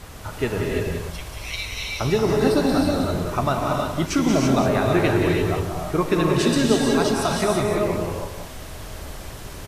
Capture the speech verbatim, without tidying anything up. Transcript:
받게 되는데 강제적으로 폐쇄는 아니잖아요. 다만 입출금 업무가 아예 안 되게 되니까 그렇게 되면 실질적으로 사실상 폐업인 거예요.